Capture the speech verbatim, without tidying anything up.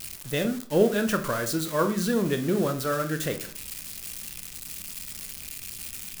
Then, old enterprises are resumed and new ones are undertaken.